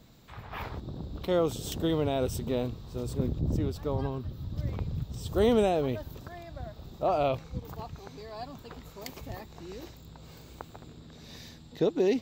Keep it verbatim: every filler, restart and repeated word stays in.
Carol's screaming at us again, so I was going to see what's going on. Screaming at me. Uh-oh. Little buckle here. I don't think it's life tack, do you? Could be.